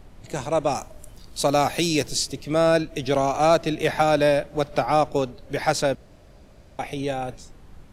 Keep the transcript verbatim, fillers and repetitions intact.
كهرباء صلاحية استكمال إجراءات الإحالة والتعاقد بحسب صلاحيات